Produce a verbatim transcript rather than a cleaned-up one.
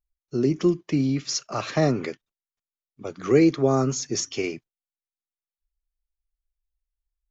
Little thieves are hanged, but great ones escape.